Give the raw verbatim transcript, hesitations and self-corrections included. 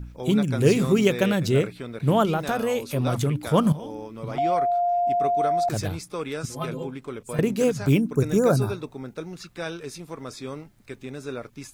ᱤᱧ ᱞᱟᱹᱭ ᱦᱩᱭ ᱟᱠᱟᱱᱟ ᱡᱮ ᱱᱚᱣᱟ ᱞᱟᱛᱟᱨ ᱨᱮ ᱮᱢᱟᱡᱚᱱ ᱠᱷᱚᱱ ᱦᱚᱸ y procuramos que sean historias que al público le puedan interesar. Porque en el caso del documental musical es información que tienes del artista